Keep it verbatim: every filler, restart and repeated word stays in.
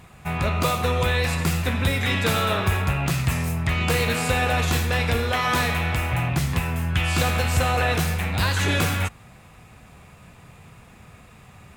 Above the waist, completely done. Baby said I should make a life, something solid, I should